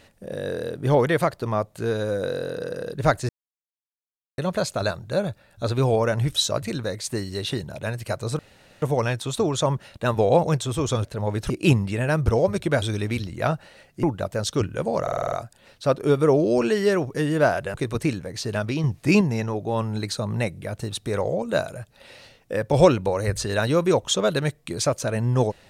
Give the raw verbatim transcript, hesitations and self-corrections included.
Eh, vi har ju det faktum att eh, det faktiskt i de flesta länder, alltså vi har en hyfsad tillväxt i Kina. Den är inte katastrofal, den är inte så stor som den var och inte så stor som den var. Vi tror Indien är den bra mycket bättre skulle vilja. Jag trodde att den skulle vara. Så att överall i, i världen på tillväxtsidan, vi är inte inne i någon liksom negativ spiral där. Eh, på hållbarhetssidan gör vi också väldigt mycket, satsar enormt